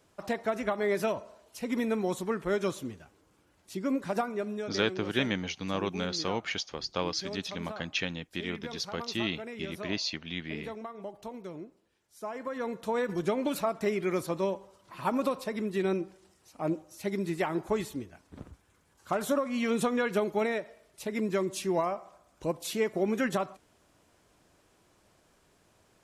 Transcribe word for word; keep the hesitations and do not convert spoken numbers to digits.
За это время международное сообщество стало свидетелем окончания периода деспотии и репрессий в Ливии. 책임 정치와 법치의 고무줄 잣